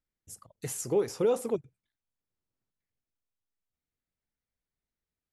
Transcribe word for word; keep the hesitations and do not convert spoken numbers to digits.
ですか？え、すごい。それはすごい。